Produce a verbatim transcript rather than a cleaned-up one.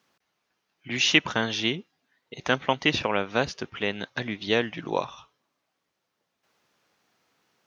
Luché-Pringé est implanté sur la vaste plaine alluviale du Loir.